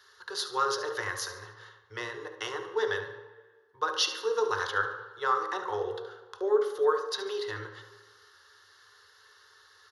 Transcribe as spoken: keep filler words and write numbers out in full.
Marcus was advancing, men and women, but chiefly the latter, young and old, poured forth to meet him.